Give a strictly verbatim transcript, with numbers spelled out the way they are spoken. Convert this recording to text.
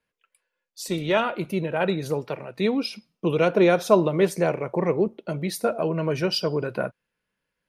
Si hi ha itineraris alternatius, podrà triar-se el de més llarg recorregut amb vista a una major seguretat.